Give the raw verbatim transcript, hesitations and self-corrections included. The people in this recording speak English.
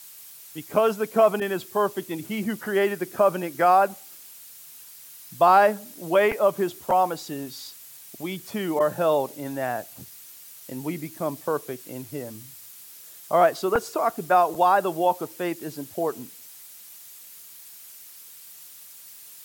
Because the covenant is perfect, and he who created the covenant, God, by way of his promises, we too are held in that, and we become perfect in him. All right, so let's talk about why the walk of faith is important.